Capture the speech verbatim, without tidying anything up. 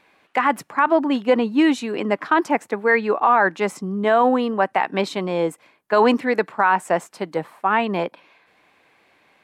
God's probably going to use you in the context of where you are, just knowing what that mission is, going through the process to define it.